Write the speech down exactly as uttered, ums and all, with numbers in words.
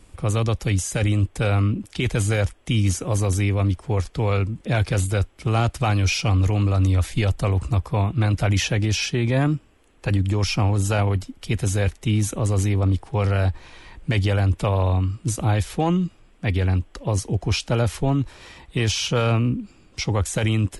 Az adatai szerint kétezer-tíz az az év, amikortól elkezdett látványosan romlani a fiataloknak a mentális egészsége. Tegyük gyorsan hozzá, hogy kétezer-tíz az az év, amikor megjelent az iPhone, megjelent az okostelefon, és sokak szerint